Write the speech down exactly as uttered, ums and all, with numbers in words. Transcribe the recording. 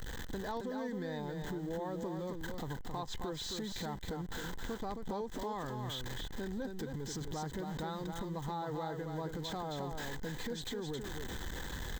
An elderly man who wore the look of a prosperous sea captain put up both arms and lifted Missus Blackett down from the high wagon like a child and kissed her with